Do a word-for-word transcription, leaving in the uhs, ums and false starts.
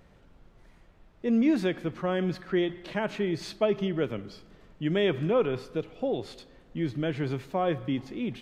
In music, the primes create catchy, spiky rhythms. You may have noticed that Holst used measures of five beats each